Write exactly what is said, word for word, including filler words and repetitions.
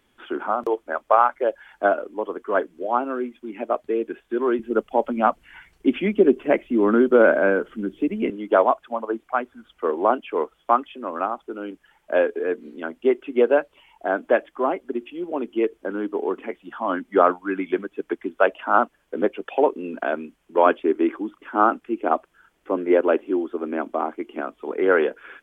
through Hahndorf, Mount Barker, uh, a lot of the great wineries we have up there, distilleries that are popping up. If you get a taxi or an Uber uh, from the city and you go up to one of these places for a lunch or a function or an afternoon uh, uh, you know, get-together, um, that's great. But if you want to get an Uber or a taxi home, you are really limited because they can't, the Metropolitan um, rideshare vehicles can't pick up from the Adelaide Hills or the Mount Barker Council area.